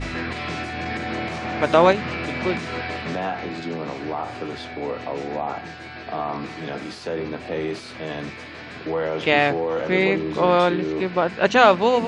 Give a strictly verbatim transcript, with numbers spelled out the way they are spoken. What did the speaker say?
बताओ भाई, बिल्कुल। Matt is doing a lot for the sport, a lot. Um, you know, he's setting the pace, and whereas before everybody was into... के बाद अच्छा वो